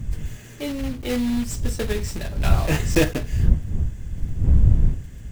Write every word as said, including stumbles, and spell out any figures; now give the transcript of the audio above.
In in specifics, no, not always.